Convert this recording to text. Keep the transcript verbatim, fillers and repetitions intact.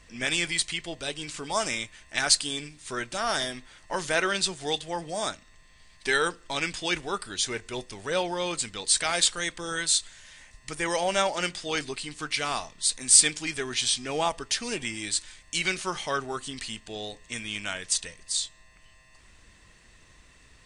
Many of these people begging for money, asking for a dime, are veterans of World War One. They're unemployed workers who had built the railroads and built skyscrapers, but they were all now unemployed looking for jobs, and simply there was just no opportunities even for hardworking people in the United States.